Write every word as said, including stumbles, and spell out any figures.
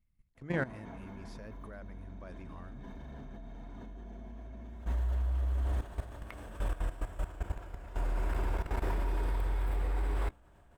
Come here, Aunt Amy said, grabbing him by the arm.